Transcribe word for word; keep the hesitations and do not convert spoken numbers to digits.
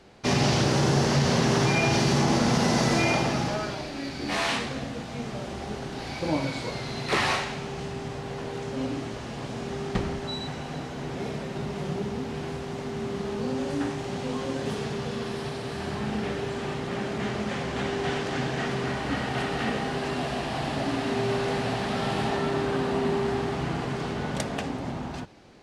Come on this way.